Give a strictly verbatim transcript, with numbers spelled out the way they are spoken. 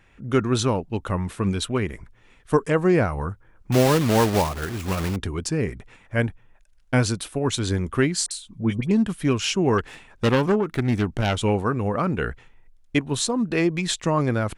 good result will come from this waiting. For every hour, more and more water is running to its aid, and as its forces increase, we begin to feel sure that although it can neither pass over nor under, it will someday be strong enough